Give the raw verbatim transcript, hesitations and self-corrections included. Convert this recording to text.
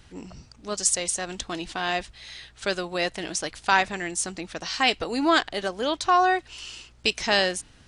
we'll just say seven twenty-five for the width, and it was like five hundred and something for the height, but we want it a little taller because